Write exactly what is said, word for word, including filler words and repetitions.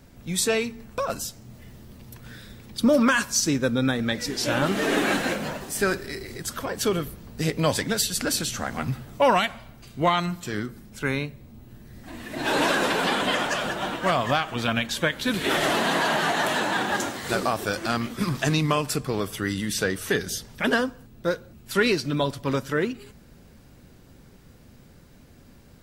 You say Buzz. It's more mathsy than the name makes it sound. Still, it's quite sort of hypnotic. Let's just let's just try one. All right. One, two, three. Well, that was unexpected. No, Arthur, um, any multiple of three, you say fizz. I know, but three isn't a multiple of three.